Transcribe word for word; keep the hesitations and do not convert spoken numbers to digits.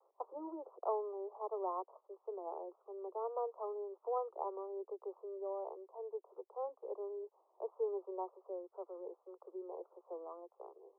A few weeks only had elapsed since the marriage when Madame Montoni informed Emily that the signor intended to return to Italy as soon as the necessary preparation could be made for so long a journey.